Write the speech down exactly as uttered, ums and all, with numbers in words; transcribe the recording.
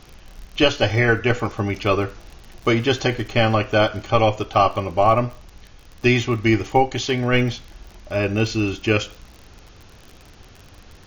just a hair different from each other. But you just take a can like that and cut off the top and the bottom. These would be the focusing rings, and this is just